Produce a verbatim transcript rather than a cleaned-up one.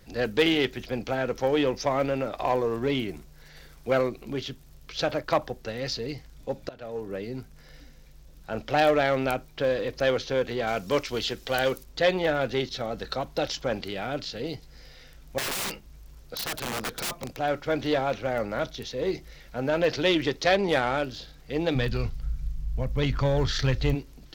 There'll be, if it's been planted before, you'll find in all a rain. Well, we should set a cup up there, see, up that old rain, and plough down that, uh, if they was thirty yard butts, we should plough ten yards each side the cup, that's twenty yards, see. Well, set another cup and plough twenty yards round that, you see, and then it leaves you ten yards in the middle, what we call slitting